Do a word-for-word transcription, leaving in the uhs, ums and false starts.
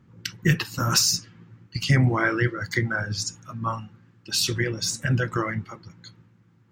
It thus became widely recognized among the Surrealists and their growing public.